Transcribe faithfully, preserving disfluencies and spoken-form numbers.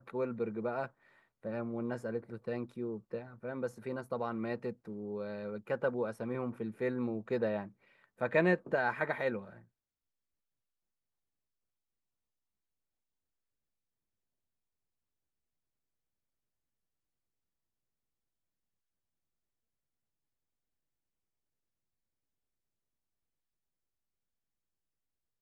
ويلبرج بقى، فاهم؟ والناس قالت له ثانك يو وبتاع، فاهم؟ بس في ناس طبعا ماتت وكتبوا اساميهم في الفيلم وكده يعني. فكانت حاجة حلوة يعني.